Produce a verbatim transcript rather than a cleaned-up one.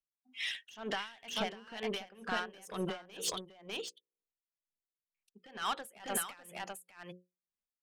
schon da erkennen können, wer gefragt ist und wer nicht. Und wer nicht. Genau, dass er, genau, das, gar dass er das gar nicht